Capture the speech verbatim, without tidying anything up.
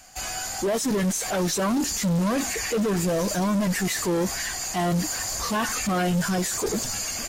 Residents are zoned to North Iberville Elementary School and Plaquemine High School.